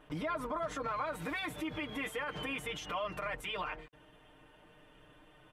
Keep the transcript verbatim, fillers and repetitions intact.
Я сброшу на вас двести пятьдесят тысяч тонн тротила.